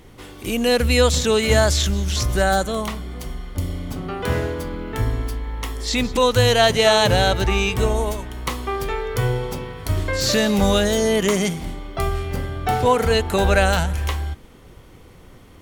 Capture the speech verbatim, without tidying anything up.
y nervioso y asustado, sin poder hallar abrigo, se muere por recobrar